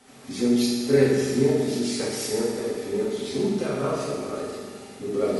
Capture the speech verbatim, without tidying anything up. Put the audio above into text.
Fizemos trezentos e sessenta eventos internacionais no Brasil.